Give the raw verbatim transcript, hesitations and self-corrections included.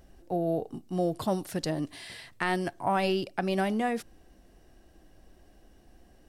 or more confident. And I, I mean, I know